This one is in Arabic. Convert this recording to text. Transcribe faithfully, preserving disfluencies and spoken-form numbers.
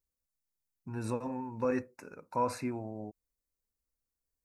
نظام دايت قاسي